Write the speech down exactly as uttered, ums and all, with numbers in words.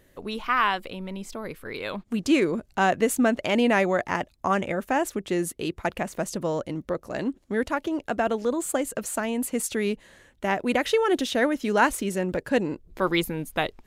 We have a mini story for you. We do. Uh, this month, Annie and I were at On Air Fest, which is a podcast festival in Brooklyn. We were talking about a little slice of science history that we'd actually wanted to share with you last season, but couldn't. For reasons that